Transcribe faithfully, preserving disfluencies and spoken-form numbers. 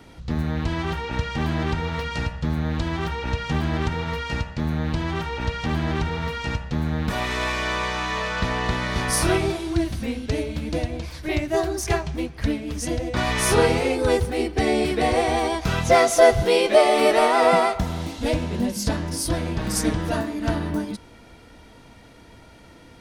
Swing with me, baby, rhythm's got me crazy. Swing with me, baby, dance with me, baby. Baby, let's start to sway, slip right on.